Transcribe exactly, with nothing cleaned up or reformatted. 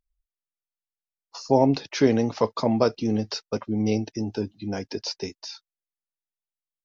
Performed training for combat units but remained in the United States.